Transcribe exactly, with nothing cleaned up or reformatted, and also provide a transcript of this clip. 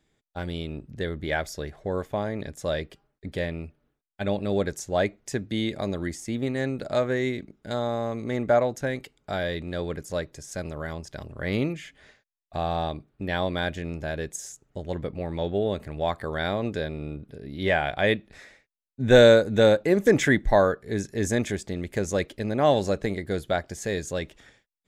I mean, they would be absolutely horrifying. It's like, again, I don't know what it's like to be on the receiving end of a uh, main battle tank. I know what it's like to send the rounds down the range. Um, now imagine that it's a little bit more mobile and can walk around. And yeah, I the the infantry part is is interesting because, like, in the novels, I think it goes back to say is like